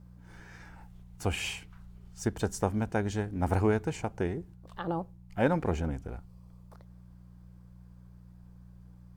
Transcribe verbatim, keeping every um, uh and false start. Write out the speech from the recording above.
Což si představme tak, že navrhujete šaty. Ano. A jenom pro ženy teda.